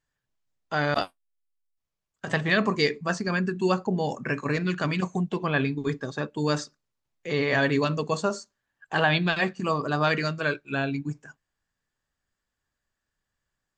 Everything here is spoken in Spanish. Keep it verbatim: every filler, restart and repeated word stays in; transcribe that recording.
a- hasta el final porque básicamente tú vas como recorriendo el camino junto con la lingüista, o sea, tú vas eh, averiguando cosas a la misma vez que lo, las va averiguando la, la lingüista.